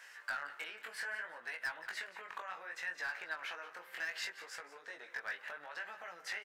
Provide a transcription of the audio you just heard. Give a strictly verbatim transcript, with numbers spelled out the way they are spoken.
কারণ এই প্রসেসরের মধ্যে এমন কিছু ইনক্লুড করা হয়েছে যা কিনা আমরা সাধারণত ফ্ল্যাগশিপ প্রসেসরগুলোতেই দেখতে পাই। তবে মজার ব্যাপার হচ্ছে